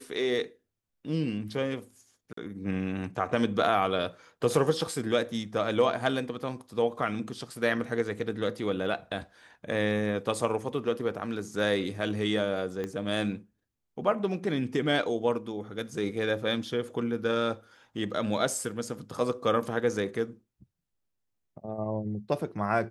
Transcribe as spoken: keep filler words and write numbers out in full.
ايه. امم شايف. مم، تعتمد بقى على تصرفات الشخص دلوقتي، ت- اللي هو هل انت مثلا كنت تتوقع ان ممكن الشخص ده يعمل حاجه زي كده دلوقتي ولا لا؟ آه، تصرفاته دلوقتي بقت عامله ازاي، هل هي زي زمان؟ وبرضه ممكن انتمائه برضه وحاجات زي كده، فاهم؟ شايف كل ده يبقى مؤثر مثلا في اتخاذ القرار في حاجه زي كده. آه، متفق معاك.